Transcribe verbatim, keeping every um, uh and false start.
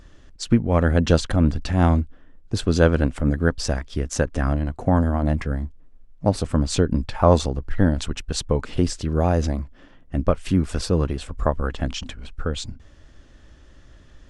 Sweetwater had just come to town. This was evident from the gripsack he had set down in a corner on entering, also from a certain tousled appearance which bespoke hasty rising, and but few facilities for proper attention to his person.